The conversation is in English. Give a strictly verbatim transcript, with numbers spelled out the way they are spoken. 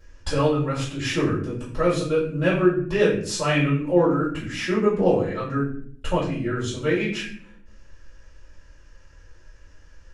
Tell and rest assured that the president never did sign an order to shoot a boy under twenty years of age.